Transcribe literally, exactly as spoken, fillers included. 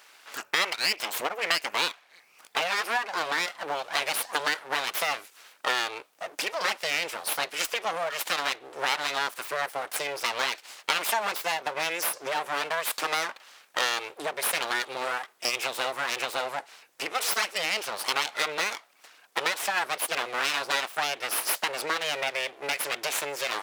I'm Agnes. What do we make of that? And I've heard a lot, well, I guess a lot relative, um, people like the Angels. Like, just people who are just kind of, like, rattling off the three or four teams they like. And I'm sure once the, the wins, the over-unders come out, um, you'll be seeing a lot more Angels over, Angels over. People just like the Angels. And I, I'm not, I'm not sure if it's, you know, Moreno's not afraid to spend his money and maybe make some additions, you know,